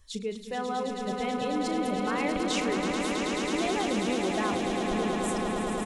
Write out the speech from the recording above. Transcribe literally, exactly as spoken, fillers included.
To good fellow, the them Indians admired his shrewdness. They let him do without him.